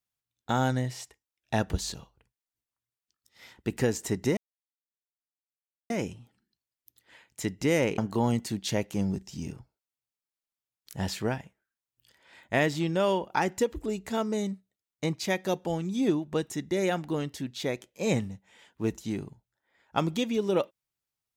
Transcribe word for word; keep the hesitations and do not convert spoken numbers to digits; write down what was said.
honest episode. Because today, today I'm going to check in with you. That's right. As you know, I typically come in and check up on you, but today I'm going to check in with you. I'm going to give you a little